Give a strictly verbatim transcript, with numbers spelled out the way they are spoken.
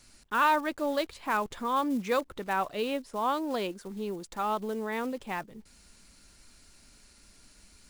I recollect how Tom joked about Abe's long legs when he was toddling round the cabin.